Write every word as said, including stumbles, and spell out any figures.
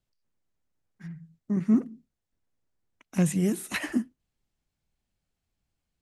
Ujú, así es.